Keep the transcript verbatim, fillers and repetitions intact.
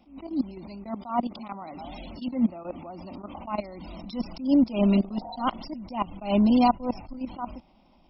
been using their body cameras, even though it wasn't required. Justine Damon was shot to death by a Minneapolis police officer